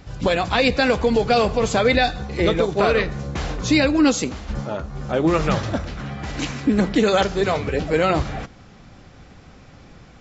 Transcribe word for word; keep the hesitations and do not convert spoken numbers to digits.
Bueno, ahí están los convocados por Sabela. Eh, ¿No te los jugadores... Sí, algunos sí. Ah, algunos no. No quiero darte nombres, pero no.